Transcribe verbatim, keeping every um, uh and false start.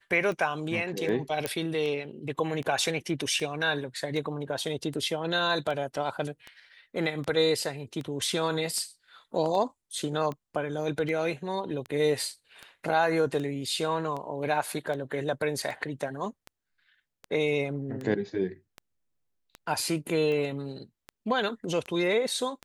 pero también tiene un Ok. perfil de, de comunicación institucional, lo que sería comunicación institucional para trabajar en empresas, instituciones, o si no, para el lado del periodismo, lo que es radio, televisión o, o gráfica, lo que es la prensa escrita, ¿no? Ok, Em, sí. Así que, mm, bueno, yo estudié eso.